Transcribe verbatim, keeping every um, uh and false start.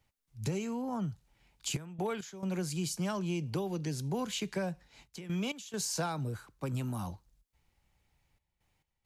Да и он, чем больше он разъяснял ей доводы сборщика, тем меньше сам их понимал.